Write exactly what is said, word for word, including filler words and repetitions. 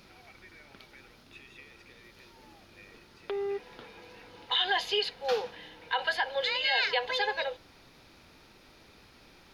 Hola, Cisco! Han passat molts dies i em pensava que no...